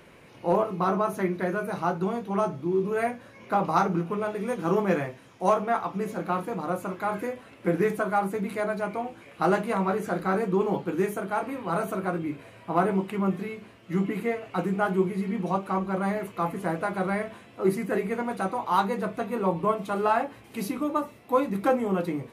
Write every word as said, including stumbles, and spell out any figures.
और बार बार सैनिटाइजर से हाथ धोएं, थोड़ा दूर दूर है का बाहर बिल्कुल ना निकले, घरों में रहें। और मैं अपनी सरकार से, भारत सरकार से, प्रदेश सरकार से भी कहना चाहता हूं, हालांकि हमारी सरकारें दोनों, प्रदेश सरकार भी, भारत सरकार भी, हमारे मुख्यमंत्री यूपी के आदित्यनाथ योगी जी भी बहुत काम कर रहे हैं, काफी सहायता कर रहे हैं। और इसी तरीके से मैं चाहता हूं आगे जब तक ये लॉकडाउन चल रहा है किसी को बस कोई दिक्कत नहीं होना चाहिए।